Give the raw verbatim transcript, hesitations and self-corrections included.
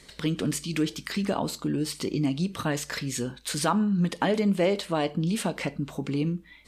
bringt uns die durch die Kriege ausgelöste Energiepreiskrise zusammen mit all den weltweiten Lieferkettenproblemen